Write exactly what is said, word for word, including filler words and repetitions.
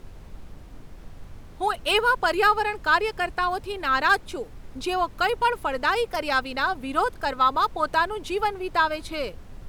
હું એવા પર્યાવરણ કાર્યકર્તાઓથી નારાજ છું જેઓ કંઈ પણ ફળદાયી કર્યા વિના વિરોધ કરવામાં પોતાનું જીવન વિતાવે છે.